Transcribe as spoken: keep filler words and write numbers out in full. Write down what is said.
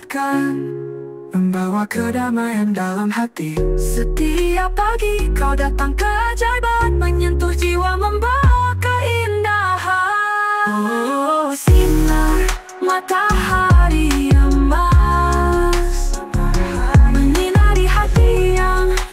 membawa kedamaian dalam hati. Setiap pagi kau datang keajaiban, menyentuh jiwa, membawa keindahan. Oh, sinar matahari emas